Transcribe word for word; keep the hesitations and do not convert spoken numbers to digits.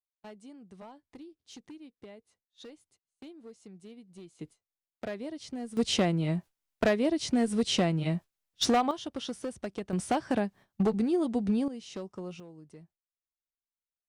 один, два, три, четыре, пять, шесть, семь, восемь, девять, десять. Проверочное звучание. Проверочное звучание. Шла Маша по шоссе с пакетом сахара, бубнила-бубнила и щелкала желуди.